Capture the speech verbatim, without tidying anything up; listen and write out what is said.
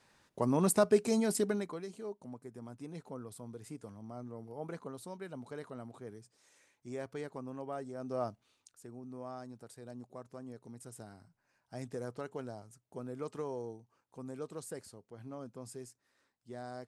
Cuando uno está pequeño, siempre en el colegio, como que te mantienes con los hombrecitos, ¿no? Más los hombres con los hombres, las mujeres con las mujeres. Y ya después, ya cuando uno va llegando a segundo año, tercer año, cuarto año, ya comienzas a, a interactuar con las, con el otro, con el otro sexo, pues, ¿no? Entonces, ya